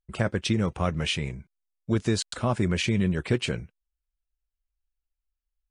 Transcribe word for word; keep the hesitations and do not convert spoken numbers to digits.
Cappuccino pod machine. With this coffee machine in your kitchen,